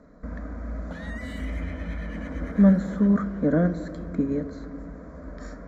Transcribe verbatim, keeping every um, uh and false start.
мансур иранский певец.